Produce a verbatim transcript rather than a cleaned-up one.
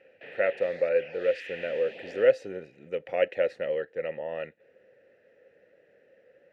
crapped on by the rest of the network, because the rest of the, the podcast network that I'm on,